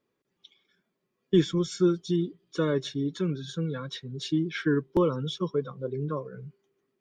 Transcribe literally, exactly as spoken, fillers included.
毕苏斯基在其政治生涯前期是波兰社会党的领导人。